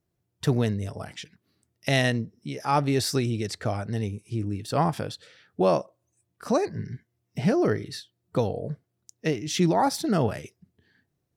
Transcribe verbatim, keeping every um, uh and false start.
to win the election. And obviously he gets caught and then he, he leaves office. Well, Clinton, Hillary's goal, she lost in oh eight.